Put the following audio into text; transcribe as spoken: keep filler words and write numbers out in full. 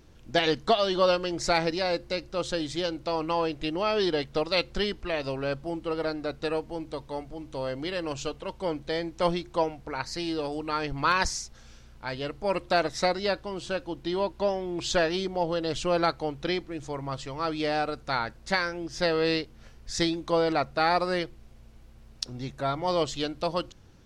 del código de mensajería de texto seiscientos noventa y nueve, director de doble u doble u doble u punto el grandatero punto com punto be. Mire, nosotros contentos y complacidos una vez más. Ayer por tercer día consecutivo conseguimos Venezuela con triple información abierta. Chance B, cinco de la tarde. Indicamos doscientos